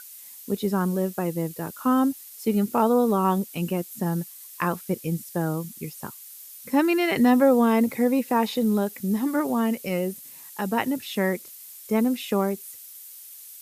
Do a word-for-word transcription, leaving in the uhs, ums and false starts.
which is on live by viv dot com, so you can follow along and get some outfit inspo yourself. Coming in at number one, curvy fashion look number one is a button-up shirt, denim shorts,